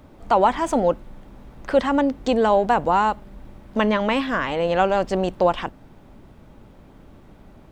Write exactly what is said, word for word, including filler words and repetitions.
แต่ว่าถ้าสมมติคือถ้ามันกินแล้วแบบว่ามันยังไม่หายอะไรเงี้ยเราเราจะมีตัวถัด